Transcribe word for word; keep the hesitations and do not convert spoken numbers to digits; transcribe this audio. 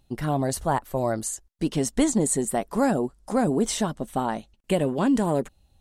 commerce platforms. Because businesses that grow, grow with Shopify. Get a one dollar